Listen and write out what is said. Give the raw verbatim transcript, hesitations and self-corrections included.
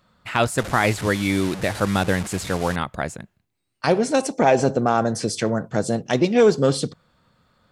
How surprised were you that her mother and sister were not present? I was not surprised that the mom and sister weren't present. I think I was most surprised